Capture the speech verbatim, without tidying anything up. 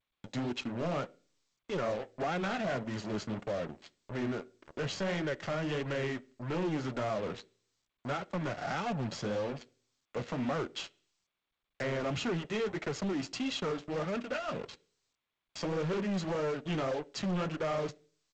do what you want, you know, why not have these listening parties? I mean, they're saying that Kanye made millions of dollars, not from the album sales, but from merch. And I'm sure he did because some of these T-shirts were one hundred dollars. Some of the hoodies were, you know, two hundred dollars,